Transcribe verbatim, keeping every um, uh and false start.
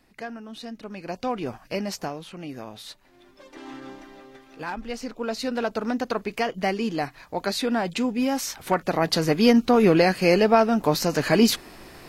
en un centro migratorio en Estados Unidos. La amplia circulación de la tormenta tropical Dalila ocasiona lluvias, fuertes rachas de viento y oleaje elevado en costas de Jalisco.